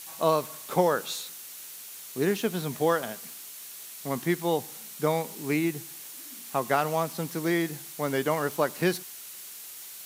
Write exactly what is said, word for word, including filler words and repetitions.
Of course, leadership is important. When people don't lead how God wants them to lead, when they don't reflect his